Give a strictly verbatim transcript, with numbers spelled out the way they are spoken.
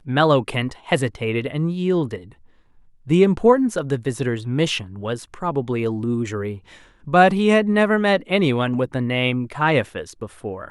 Mellowkent hesitated and yielded. The importance of the visitor's mission was probably illusory, but he had never met anyone with the name Caiaphas before.